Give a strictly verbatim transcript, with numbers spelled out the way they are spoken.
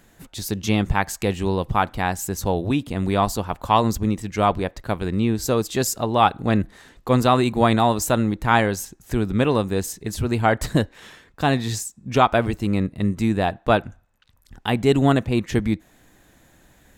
just a jam-packed schedule of podcasts this whole week. And we also have columns we need to drop. We have to cover the news. So it's just a lot. When Gonzalo Higuain all of a sudden retires through the middle of this, it's really hard to kind of just drop everything and, and do that. But I did want to pay tribute